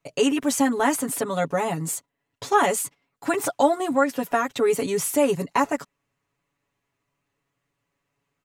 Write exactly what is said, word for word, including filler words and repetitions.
eighty percent less than similar brands. Plus, Quince only works with factories that use safe and ethical